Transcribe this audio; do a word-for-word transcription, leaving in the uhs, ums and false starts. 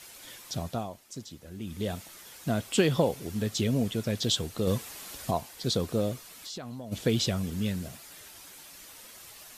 找到自己的力量。那最后我们的节目就在这首歌，好，这首歌《向梦飞翔》里面呢，